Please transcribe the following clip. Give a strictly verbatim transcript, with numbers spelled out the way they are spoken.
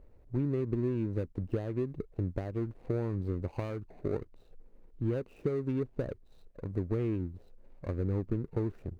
We may believe that the jagged and battered forms of the hard quartz yet show the effects of the waves of an open ocean.